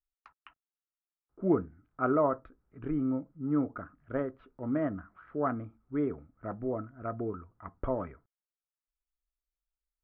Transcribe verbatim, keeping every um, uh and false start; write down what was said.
kuon, alot, ring'o, nyuka, rech, omena, fwani, wiu, rabuon, rabolo, apoyo.